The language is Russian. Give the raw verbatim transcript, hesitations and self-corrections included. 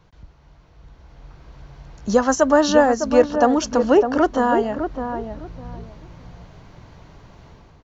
Я вас обожаю, Сбер, потому что вы крутая.